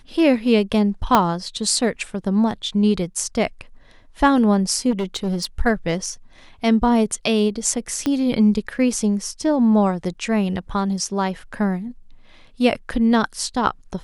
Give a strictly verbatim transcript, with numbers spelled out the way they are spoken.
Here he again paused to search for the much-needed stick, found one suited to his purpose, and by its aid succeeded in decreasing still more the drain upon his life current, yet could not stop the